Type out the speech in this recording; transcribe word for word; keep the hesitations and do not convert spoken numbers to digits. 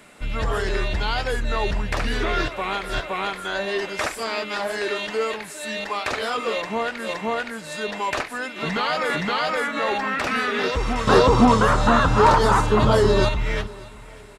Now they know we get it. Find that, find that hater sign. I hate them, let them see my Ella. Hundreds, hundreds in my fridge. Now they, now they know we get it. Pull it, pull it, pull the escalator.